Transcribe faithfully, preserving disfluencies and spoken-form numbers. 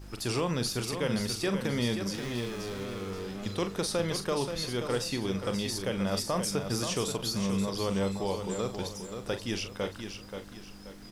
протяженные, с вертикальными стенками, где не только сами скалы по себе красивые, но там есть скальные останцы, из-за чего, собственно, назвали Аку-Аку, да, то есть такие же, как